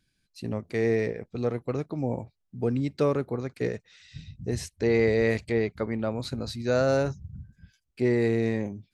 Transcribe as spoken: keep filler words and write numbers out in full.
sino que pues lo recuerdo como bonito, recuerdo que, este, que caminamos en la ciudad, que